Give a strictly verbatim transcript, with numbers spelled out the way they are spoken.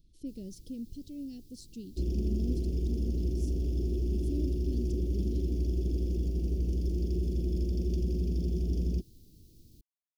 figures came pattering up the street and nosed toward us. We formed panting behind.